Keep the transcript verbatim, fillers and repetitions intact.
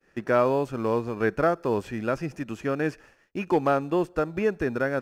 Los retratos y las instituciones y comandos también tendrán